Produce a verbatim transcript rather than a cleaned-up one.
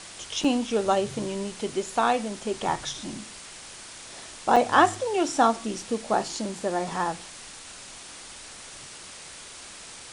to change your life, and you need to decide and take action. By asking yourself these two questions that I have,